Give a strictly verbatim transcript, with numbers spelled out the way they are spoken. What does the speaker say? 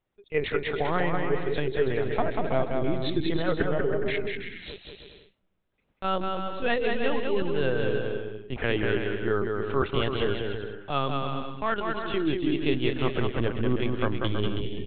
intertwined with the same thing I'm talking about leads to the American Revolution. Um, so I, I know in the in kind of your, your, your first answer, um, part of this too is the India company kind of moving from being